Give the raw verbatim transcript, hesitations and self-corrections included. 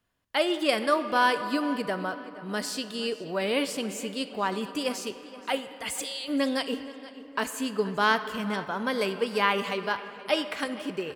ꯑꯩꯒꯤ ꯑꯅꯧꯕ ꯌꯨꯝꯒꯤꯗꯃꯛ ꯃꯁꯤꯒꯤ ꯋꯥꯏꯌꯔꯁꯤꯡꯁꯤꯒꯤ ꯀ꯭ꯋꯥꯂꯤꯇꯤ ꯑꯁꯤ ꯑꯩ ꯇꯁꯦꯡꯅ ꯉꯛꯏ꯫ ꯑꯁꯤꯒꯨꯝꯕ ꯈꯦꯟꯅꯕ ꯑꯃ ꯂꯩꯕ ꯌꯥꯏ ꯍꯥꯏꯕ ꯑꯩ ꯈꯪꯈꯤꯗꯦ!